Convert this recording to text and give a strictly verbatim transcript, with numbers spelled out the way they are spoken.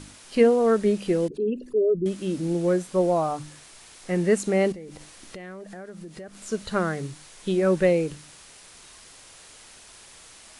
Kill or be killed, eat or be eaten was the law, and this mandate, down out of the depths of time, he obeyed.